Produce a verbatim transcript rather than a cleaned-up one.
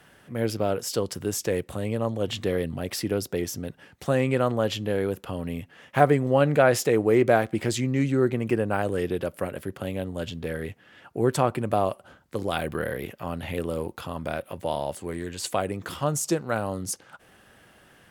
Mayor's about it still to this day, playing it on Legendary in Mike Cito's basement, playing it on Legendary with Pony, having one guy stay way back because you knew you were going to get annihilated up front if you're playing on Legendary. Or we're talking about the library on Halo Combat Evolved, where you're just fighting constant rounds.